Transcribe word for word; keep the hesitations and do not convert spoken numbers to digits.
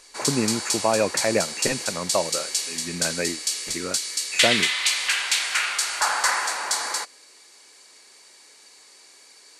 昆明出发要开两天才能到的云南的一个山里。